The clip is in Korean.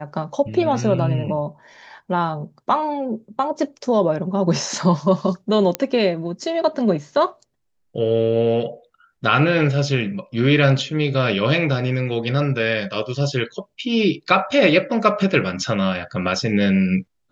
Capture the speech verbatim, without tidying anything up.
약간 커피 마시러 다니는 음, 거랑 빵, 빵집 투어 막 이런 거 하고 있어. 넌 어떻게, 뭐 취미 같은 거 있어? 어, 나는 사실 유일한 취미가 여행 다니는 거긴 한데, 나도 사실 커피, 카페, 예쁜 카페들 많잖아. 약간 맛있는